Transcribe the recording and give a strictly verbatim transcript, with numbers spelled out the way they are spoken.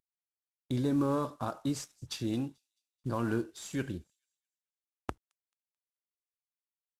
Il est mort à East Sheen, dans le Surrey.